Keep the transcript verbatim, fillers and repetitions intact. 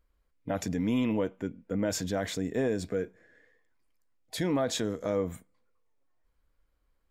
not to demean what the, the message actually is, but too much of, of